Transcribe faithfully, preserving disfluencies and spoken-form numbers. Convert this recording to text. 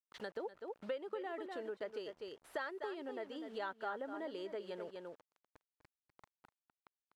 బెనుగులాడుచుండుటచే శాంతియనున్నది yeah కాలమున లేదయ్యను.